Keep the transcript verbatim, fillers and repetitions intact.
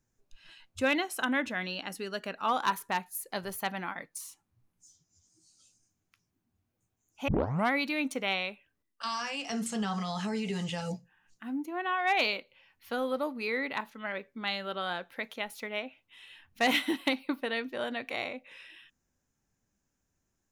Join us on our journey as we look at all aspects of the seven arts. Hey, how are you doing today? I am phenomenal. How are you doing, Joe? I'm doing all right. Feel a little weird after my my little uh, prick yesterday, but but I'm feeling okay.